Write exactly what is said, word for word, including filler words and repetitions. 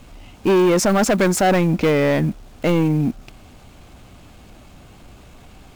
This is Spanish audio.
Y eso me hace pensar en que en